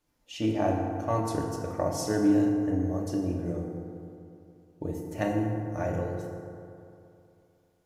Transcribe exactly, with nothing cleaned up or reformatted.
She had concerts across Serbia and Montenegro with ten idols.